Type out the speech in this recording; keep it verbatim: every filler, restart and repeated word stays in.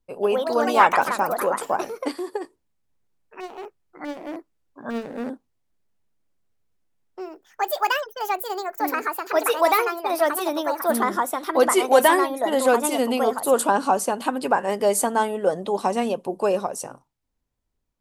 维多利亚港上坐船。嗯嗯嗯嗯嗯，我记我当时去的时候记得那个坐船好像，我记我当时去的时候记得那个坐船好像，他们我记我当时去的时候记得那个坐船好像，他们就把那个相当于轮渡好像也不贵好像。